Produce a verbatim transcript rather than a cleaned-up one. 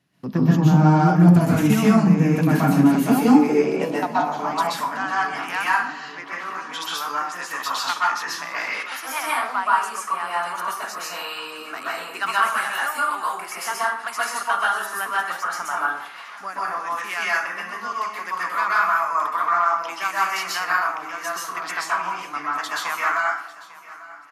Tenemos una, nuestra tradición de internacionalización que intentamos lo máis fomentar e ampliar, pero muchos estudiantes de todas as partes. É un país que además pues, eh, digamos, máis relación ou que se sean máis exportados estudantes por esa mala. Bueno, como decía, dependendo do tipo de programa, o programa de mobilidade en xeral, a mobilidade estudante está moi íntimamente asociada